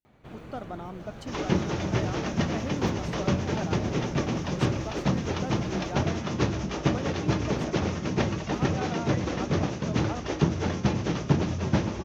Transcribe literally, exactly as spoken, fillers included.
उत्तर बनाम दक्षिण